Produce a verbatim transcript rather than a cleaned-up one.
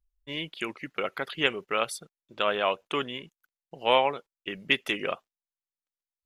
qui occupe la quatrième place, derrière Tony, Roarl et Bettega.